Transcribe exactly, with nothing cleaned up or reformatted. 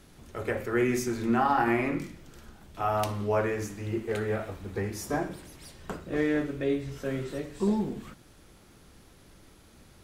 Okay, if the radius is nine, um, what is the area of the base then? The area of the base is thirty-six. Ooh.